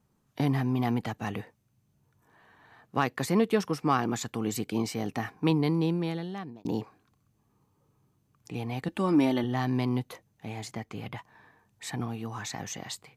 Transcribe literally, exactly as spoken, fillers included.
Enhän minä mitä päly. Vaikka se nyt joskus maailmassa tulisikin sieltä, minne niin mielellään meni. Lieneekö tuo mielellään mennyt, eihän sitä tiedä, sanoi Juha säyseästi.